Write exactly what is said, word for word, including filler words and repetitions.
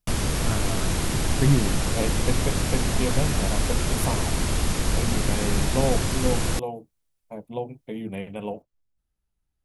ไปอยู่ในเป็นเป็นเป็นเกมนั่นนะครับเป็นปีศาจไปอยู่ในโลกโลกโลกเอ่อโลกไปอยู่ในนรก